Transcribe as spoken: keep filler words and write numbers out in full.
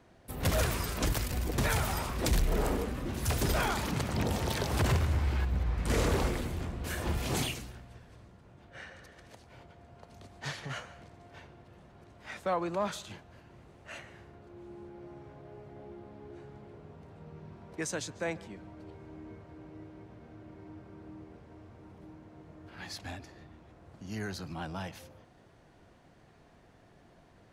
I thought we lost you. Guess I should thank you. I spent years of my life